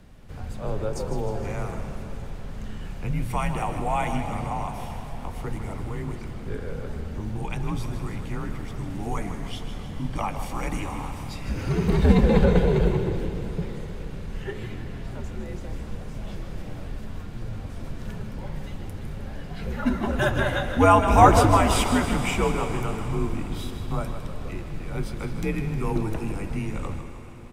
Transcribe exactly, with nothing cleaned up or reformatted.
Oh, that's cool. Yeah. And you find out why he got off, how Freddy got away with it. Yeah. The and those are the great characters, the lawyers who got Freddy off. That's amazing. Well, parts of my script have showed up in other movies, but it, as, as they didn't go with the idea of